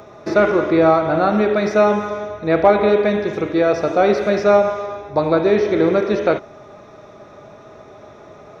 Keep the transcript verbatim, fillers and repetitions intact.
साठ रुपया निन्यानवे पैसा, नेपाल के लिए पैंतीस रुपया सत्ताईस पैसा, बांग्लादेश के लिए उनतीस टका।